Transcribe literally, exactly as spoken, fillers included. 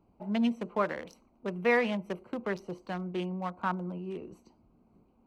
many supporters, with variants of Cooper's system being more commonly used.